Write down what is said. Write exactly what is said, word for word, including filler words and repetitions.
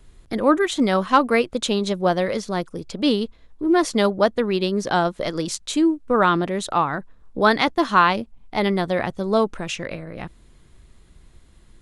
In order to know how great the change of weather is likely to be, we must know what the readings of at least two barometers are, one at the high and another at the low pressure area.